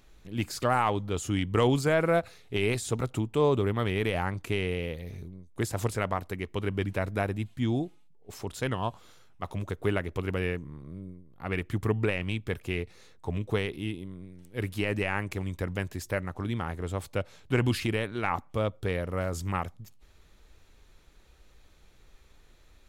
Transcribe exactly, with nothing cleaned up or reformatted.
l'xCloud sui browser, e soprattutto dovremo avere anche, questa forse è la parte che potrebbe ritardare di più, o forse no, ma comunque è quella che potrebbe avere più problemi, perché comunque richiede anche un intervento esterno a quello di Microsoft. Dovrebbe uscire l'app per smart